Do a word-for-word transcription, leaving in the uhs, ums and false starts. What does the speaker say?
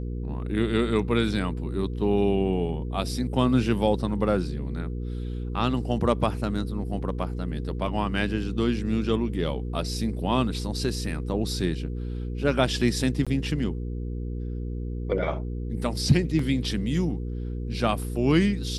Eu, eu, eu, por exemplo, eu tô há cinco anos de volta no Brasil, né? Ah, não compro apartamento, não compro apartamento. Eu pago uma média de dois mil de aluguel. Há cinco anos são sessenta, ou seja, já gastei cento e vinte mil. Então, cento e vinte mil já foi